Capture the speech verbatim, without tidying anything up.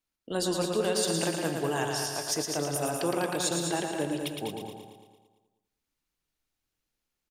Les obertures són rectangulars, excepte les de la torre que són d'arc de mig punt.